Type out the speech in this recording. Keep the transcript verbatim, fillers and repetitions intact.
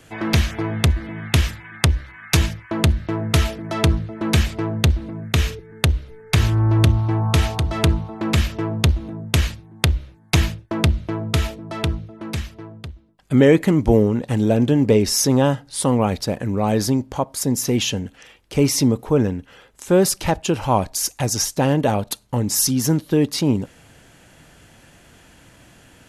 American-born and London-based singer, songwriter and rising pop sensation Casey McQuillan first captured hearts as a standout on season thirteen